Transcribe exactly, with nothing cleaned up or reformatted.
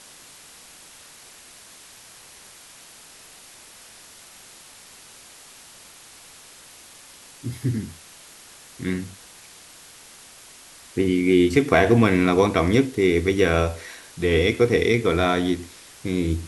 Ừ. Vì, vì sức khỏe của mình là quan trọng nhất thì bây giờ để có thể gọi là gì,